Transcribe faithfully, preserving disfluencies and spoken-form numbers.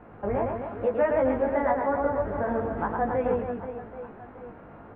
Espero que disfruten las fotos, que son bastante